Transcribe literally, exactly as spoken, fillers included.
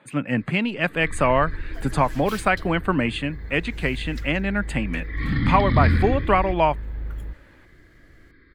and Penny F X R to talk motorcycle information, education, and entertainment. Powered by Full Throttle Law